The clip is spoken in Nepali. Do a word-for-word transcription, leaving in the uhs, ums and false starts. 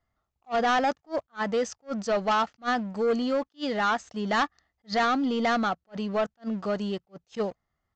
अदालतको आदेशको जवाफमा गोलियों की रासलीला रामलीलामा परिवर्तन गरिएको थियो।